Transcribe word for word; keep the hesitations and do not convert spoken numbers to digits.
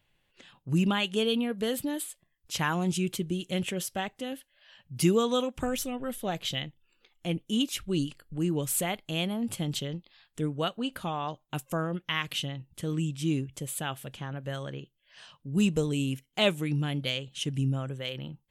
We might get in your business, challenge you to be introspective, do a little personal reflection, and each week we will set an intention through what we call affirm action to lead you to self-accountability. We believe every Monday should be motivating.